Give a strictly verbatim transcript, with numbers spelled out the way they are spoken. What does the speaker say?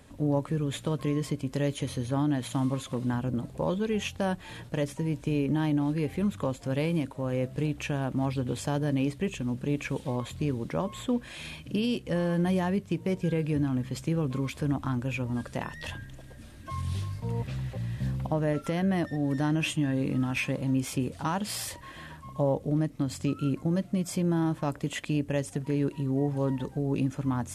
u okviru sto trideset treće sezone Somborskog narodnog pozorišta predstaviti najnovije filmsko ostvarenje koje priča možda do sada neispričanu priču o Steve Jobsu i e, najaviti peti regionalni festival društveno angažovanog teatra. Ove teme u današnjoj našoj emisiji Ars o umetnosti i umetnicima faktički predstavljaju i uvod u informacije